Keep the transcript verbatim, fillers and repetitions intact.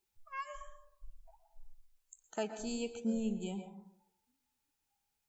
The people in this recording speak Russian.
какие книги